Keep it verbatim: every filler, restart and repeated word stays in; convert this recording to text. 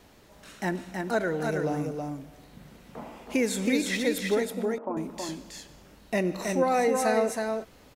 and, and utterly, utterly alone. alone. He has reached, he has reached his breaking point, point and cries, and cries out, out